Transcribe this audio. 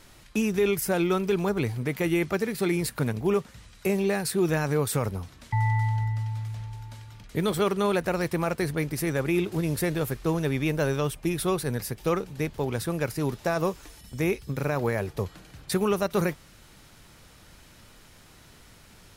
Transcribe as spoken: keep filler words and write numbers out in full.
y del Salón del Mueble de calle Patrick Solís con Angulo en la ciudad de Osorno. En Osorno, la tarde de este martes veintiséis de abril, un incendio afectó una vivienda de dos pisos en el sector de Población García Hurtado de Rahue Alto. Según los datos